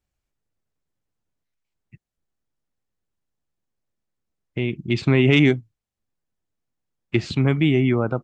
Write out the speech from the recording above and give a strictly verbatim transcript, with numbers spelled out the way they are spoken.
ए, इसमें यही इसमें भी यही हुआ था।